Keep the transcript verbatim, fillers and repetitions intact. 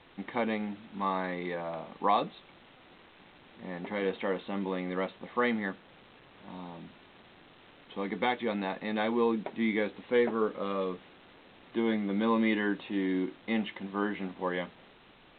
I'm cutting my uh, rods and try to start assembling the rest of the frame here. Um, so I'll get back to you on that, and I will do you guys the favor of doing the millimeter to inch conversion for you.